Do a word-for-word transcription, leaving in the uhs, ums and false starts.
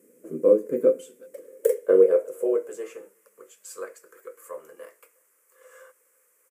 from both pickups. And we have the forward position, which selects the pickup from the neck.